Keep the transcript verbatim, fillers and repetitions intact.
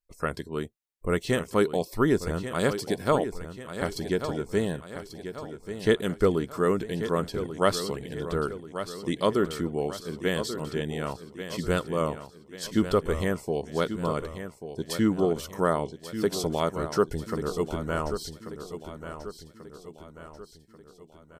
frantically. But I can't fight all three of them. I have to get help. I have to get to the van. Kit and Billy groaned and grunted, wrestling in the dirt. The other two wolves advanced on Danielle. She bent low, scooped up a handful of wet mud. The two wolves growled, thick saliva dripping from their open mouths.